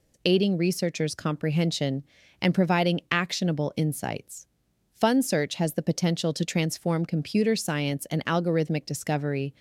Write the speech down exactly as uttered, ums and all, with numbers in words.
aiding researchers' comprehension and providing actionable insights. FunSearch has the potential to transform computer science and algorithmic discovery